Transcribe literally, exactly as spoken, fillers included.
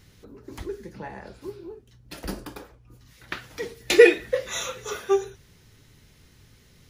Look at, look at the class. Look, look.